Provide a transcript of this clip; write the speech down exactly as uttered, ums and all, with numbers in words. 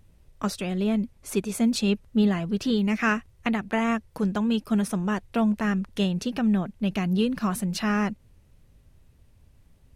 Australian Citizenship มีหลายวิธีนะคะอันดับแรกคุณต้องมีคุณสมบัติตรงตามเกณฑ์ที่กำหนดในการยื่นขอสัญชาติ